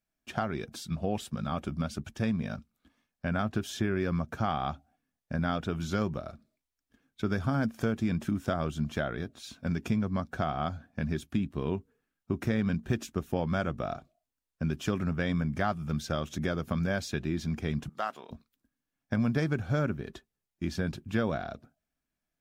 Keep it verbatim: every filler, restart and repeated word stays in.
chariots and horsemen out of Mesopotamia, and out of Syria Makkah, and out of Zobah. So they hired thirty and two thousand chariots, and the king of Makkah and his people, who came and pitched before Meribah. And the children of Ammon gathered themselves together from their cities and came to battle. And when David heard of it, he sent Joab.